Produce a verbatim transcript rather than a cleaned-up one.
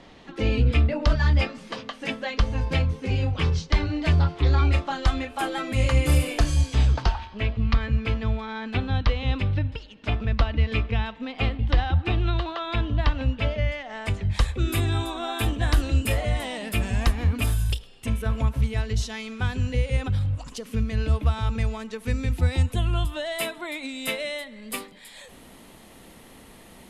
The whole of them sexy, sexy, sexy. Watch them just a follow me, follow me, follow me. Neck man, me no want none of them. Fi beat up me body, lick off me head top. Me no want none of that. Me no want none of them. Things I want fi all the shine man them. Want you fi me lover, me want you fi me friend to love every end.